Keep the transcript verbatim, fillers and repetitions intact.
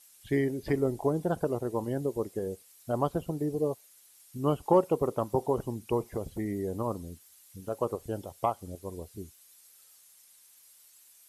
Si, si lo encuentras, te lo recomiendo porque además es un libro, no es corto, pero tampoco es un tocho así enorme. Tendrá cuatrocientas páginas o algo así.